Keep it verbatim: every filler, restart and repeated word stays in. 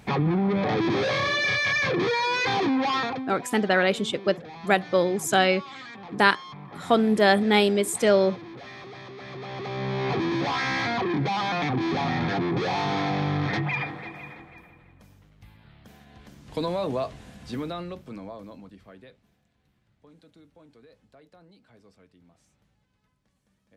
or extended their relationship with Red Bull. So that Honda name is stillこのワウはジムダンロップのワウのモディファイでポイントトゥーポイントで大胆に改造されています。